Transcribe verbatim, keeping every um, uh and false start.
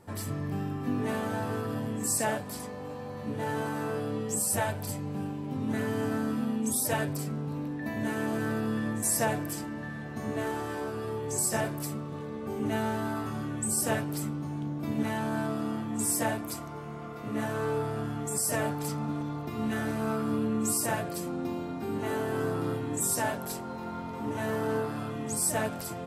Nam Sat, Nam Sat, Nam Sat, Nam Sat, Nam Sat, Nam Sat, Nam Sat, Nam Sat, Nam Sat, Nam Sat, Nam Sat.